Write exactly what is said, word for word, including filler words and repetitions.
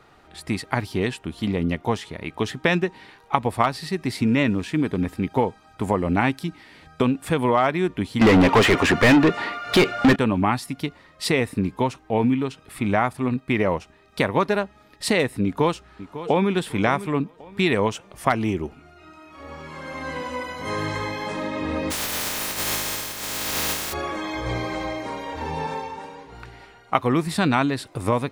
Στις αρχές του χίλια εννιακόσια είκοσι πέντε αποφάσισε τη συνένωση με τον εθνικό του Βολονάκη τον Φεβρουάριο του χίλια εννιακόσια είκοσι πέντε και μετονομάστηκε σε Εθνικός Όμιλος Φιλάθλων Πειραιώς και αργότερα σε Εθνικός Όμιλος Φιλάθλων Πειραιώς Φαλήρου. Ακολούθησαν άλλες δώδεκα